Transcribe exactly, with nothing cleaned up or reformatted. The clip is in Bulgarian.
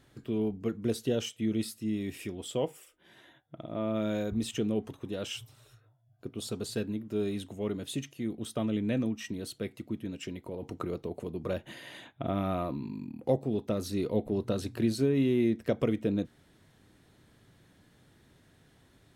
като блестящ юрист и философ. А, мисля, че е много подходящ като събеседник да изговориме всички останали ненаучни аспекти, които иначе Никола покрива толкова добре а, около, тази, около тази криза и така първите не...